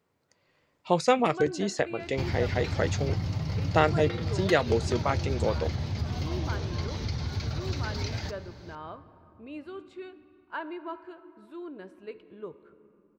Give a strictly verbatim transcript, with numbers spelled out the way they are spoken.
學生話佢知石文徑係喺葵涌，但係唔知有冇小巴經嗰度。